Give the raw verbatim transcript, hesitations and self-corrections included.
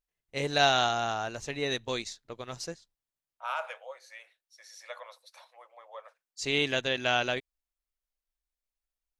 Es la, la serie de Boys, ¿lo conoces? Ah, The Boys, sí. Sí, sí, sí, la conozco. Está muy, muy buena. Sí, la, la, la vi